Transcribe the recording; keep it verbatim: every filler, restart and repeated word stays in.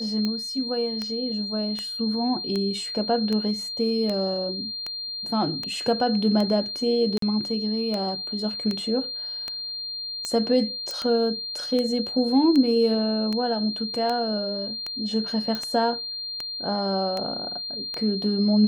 J'aime aussi voyager, je voyage souvent et je suis capable de rester, euh, enfin, je suis capable de m'adapter, de m'intégrer à plusieurs cultures. Ça peut être euh, très éprouvant, mais euh, voilà, en tout cas, euh, je préfère ça euh, que de m'ennuyer